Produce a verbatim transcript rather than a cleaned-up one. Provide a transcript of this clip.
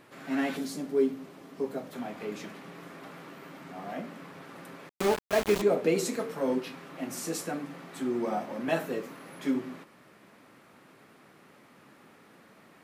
and I can simply hook up to my patient. All right? So that gives you a basic approach and system to, uh, or method to